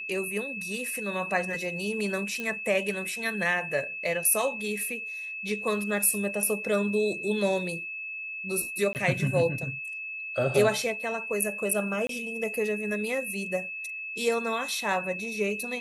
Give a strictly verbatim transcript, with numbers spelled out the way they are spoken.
Eu vi um GIF numa página de anime, não tinha tag, não tinha nada. Era só o GIF de quando Natsume tá soprando o nome dos yokai de volta. Eu Aham. achei aquela coisa a coisa mais linda que eu já vi na minha vida. E eu não achava de jeito nenhum